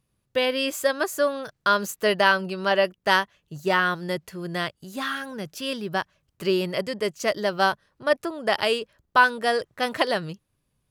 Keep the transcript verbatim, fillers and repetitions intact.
Paris ꯑꯃꯁꯨꯡ ꯑꯝꯁ꯭ꯇꯔꯗꯝꯒꯤ ꯃꯔꯛꯇ ꯌꯥꯝꯅ ꯊꯨꯅ ꯌꯥꯡꯅ ꯆꯦꯜꯂꯤꯕ ꯇ꯭ꯔꯦꯟ ꯑꯗꯨꯗ ꯆꯠꯂꯕ ꯃꯇꯨꯡꯗ ꯑꯩ ꯄꯥꯡꯒꯜ ꯀꯟꯈꯠꯂꯝꯃꯤ ꯫